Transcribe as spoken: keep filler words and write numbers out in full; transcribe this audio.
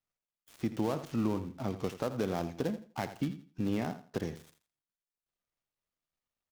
Situats l'un al costat de l'altre, aquí n'hi ha tres.